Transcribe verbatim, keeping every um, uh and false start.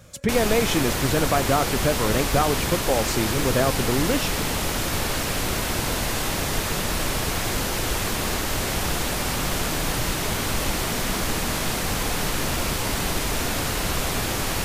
P N Nation is presented by Doctor Pepper. It ain't college football season without the delicious.